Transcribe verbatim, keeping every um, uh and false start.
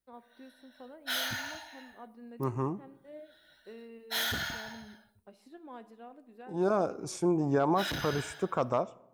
atlıyorsun falan, inanılmaz hem Hı adrenalin hı. hem de e, yani aşırı maceralı güzel bir şey. Ya şimdi yamaç paraşütü kadar